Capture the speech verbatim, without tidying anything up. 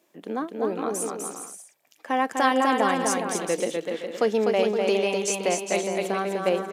uymaz. Karakterler de aynı şekildedir. Fahim Bey, Deli Enişte, Ali Necmi Bey,